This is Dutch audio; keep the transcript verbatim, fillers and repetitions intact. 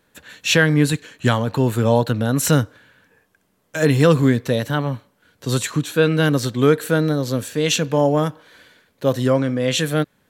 Sharing music, ja, maar ik wil vooral dat de mensen een heel goede tijd hebben. Dat ze het goed vinden, dat ze het leuk vinden, dat ze een feestje bouwen, dat de jonge meisje vindt.